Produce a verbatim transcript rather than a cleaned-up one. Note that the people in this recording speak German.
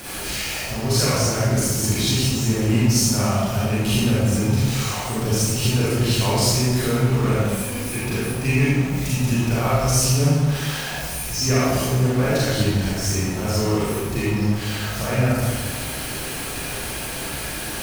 Man muss ja auch sagen, dass diese Geschichten sehr lebensnah an den Kindern sind und dass die Kinder wirklich rausgehen können oder Dinge, die da passieren, sie ja auch in ihrem Alltag jeden Tag sehen. Also den meiner